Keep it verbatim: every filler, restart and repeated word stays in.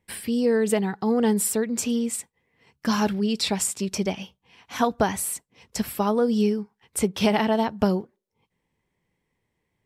fears and our own uncertainties, God, we trust you today. Help us to follow you, to get out of that boat